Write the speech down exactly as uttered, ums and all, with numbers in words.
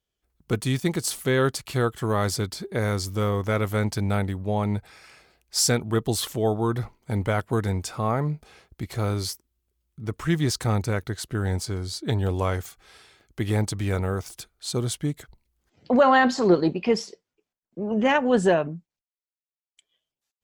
But do you think it's fair to characterize it as though that event in ninety-one sent ripples forward and backward in time? Because the previous contact experiences in your life began to be unearthed, so to speak? Well, absolutely, because that was a,